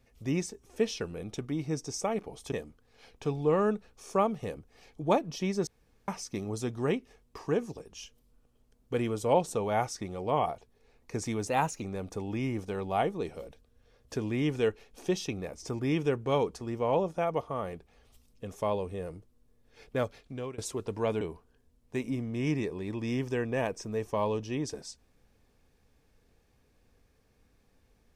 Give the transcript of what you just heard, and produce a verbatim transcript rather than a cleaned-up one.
these fishermen to be his disciples, to him, to learn from him. What Jesus was asking was a great privilege, but he was also asking a lot, because he was asking them to leave their livelihood, to leave their fishing nets, to leave their boat, to leave all of that behind and follow him. Now, notice what the brothers do. They immediately leave their nets and they follow Jesus.